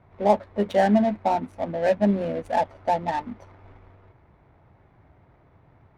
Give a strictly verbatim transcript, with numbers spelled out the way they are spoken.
blocked the German advance on the river Meuse at Dinant.